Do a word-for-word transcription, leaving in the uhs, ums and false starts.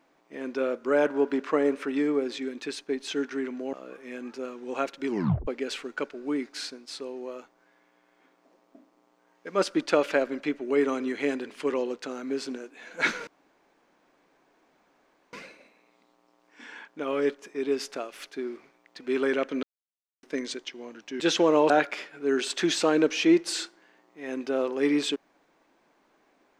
And uh, Brad will be praying for you as you anticipate surgery tomorrow. Uh, and uh, we'll have to be, I guess, for a couple weeks. And so uh, it must be tough having people wait on you hand and foot all the time, isn't it? No, it it is tough to, to be laid up in the things that you want to do. Just want to back. There's two sign-up sheets, and uh, ladies are